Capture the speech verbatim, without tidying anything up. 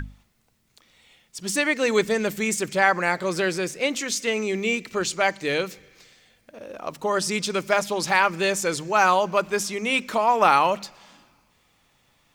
Specifically within the Feast of Tabernacles, there's this interesting, unique perspective. Uh, of course, each of the festivals have this as well, but this unique call out